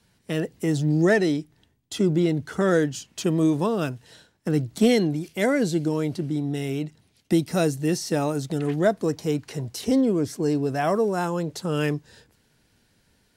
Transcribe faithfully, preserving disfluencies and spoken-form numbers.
and is ready to be encouraged to move on. And again, the errors are going to be made because this cell is going to replicate continuously without allowing time